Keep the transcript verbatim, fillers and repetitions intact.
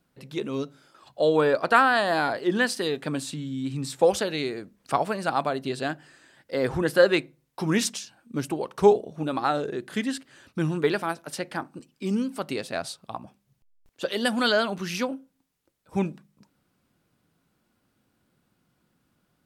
det giver noget. Og, øh, og der er Elnas, kan man sige, hendes fortsatte fagforeningsarbejde i D S R. Øh, hun er stadigvæk kommunist med stort K. Hun er meget øh, kritisk, men hun vælger faktisk at tage kampen inden for D S R's rammer. Så Elna, hun har lavet en opposition. Hun